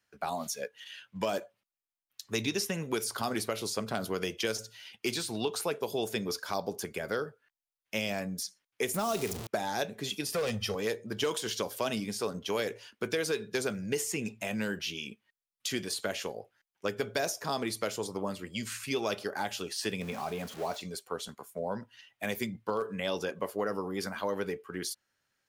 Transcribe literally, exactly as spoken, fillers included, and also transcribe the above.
balance it. But they do this thing with comedy specials sometimes where they just, it just looks like the whole thing was cobbled together. And it's not like it's bad because you can still enjoy it. The jokes are still funny. You can still enjoy it. But there's a there's a missing energy to the special. Like the best comedy specials are the ones where you feel like you're actually sitting in the audience watching this person perform. And I think Bert nailed it. But for whatever reason, however they produce